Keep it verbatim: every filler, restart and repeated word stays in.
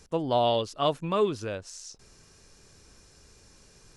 The laws of Moses.